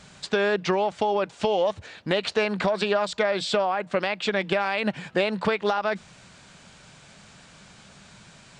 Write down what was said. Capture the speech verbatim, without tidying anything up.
Third, draw forward fourth. Next then Kosciuszko's side from Action Again. Then Quick Lover.